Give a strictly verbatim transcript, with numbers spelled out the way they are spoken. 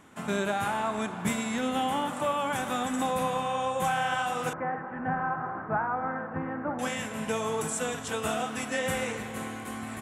that I would be alone forevermore. Wow, look at you now, flowers in the window, it's such a lovely day.